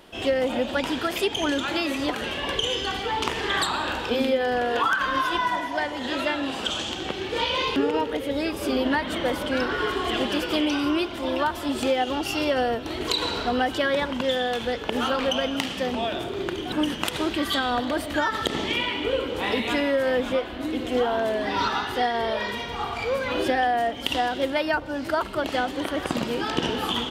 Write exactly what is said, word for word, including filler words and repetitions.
Je le pratique aussi pour le plaisir et euh, aussi pour jouer avec des amis. Mon moment préféré, c'est les matchs parce que je peux tester mes limites pour voir si j'ai avancé euh, dans ma carrière de, de joueur de badminton. Je trouve, je trouve que c'est un beau sport et que, euh, et que euh, ça, ça, ça réveille un peu le corps quand tu es un peu fatigué aussi.